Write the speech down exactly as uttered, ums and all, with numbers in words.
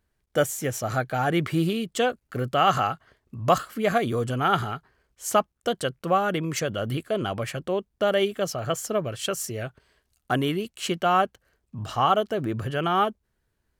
तस्य सहकारिभिः च कृताः बह्व्यः योजनाः सप्तचत्वारिंशदधिकनवशतोत्तरैकसहस्रवर्षस्य अनिरीक्षितात् भारतविभजनात्